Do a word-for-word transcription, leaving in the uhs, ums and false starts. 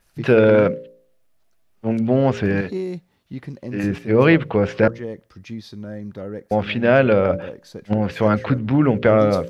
Uh, donc bon, c'est c'est c'est horrible quoi. C'est en finale, euh, on- sur un coup de boule, on perd,